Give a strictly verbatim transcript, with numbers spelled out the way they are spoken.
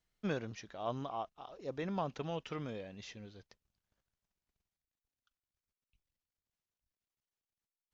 Anlamıyorum çünkü. Anla, a- ya benim mantığıma oturmuyor yani işin özeti.